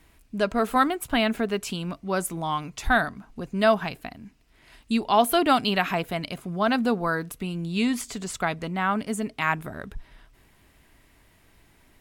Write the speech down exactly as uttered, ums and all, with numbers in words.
The performance plan for the team was long-term, with no hyphen. You also don't need a hyphen if one of the words being used to describe the noun is an adverb.